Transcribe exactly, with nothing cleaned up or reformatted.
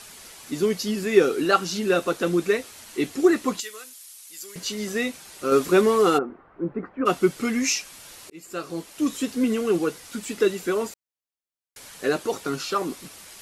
ils ont utilisé euh, l'argile à la pâte à modeler. Et pour les Pokémon, ils ont utilisé euh, vraiment un, une texture un peu peluche. Et ça rend tout de suite mignon et on voit tout de suite la différence. Elle apporte un charme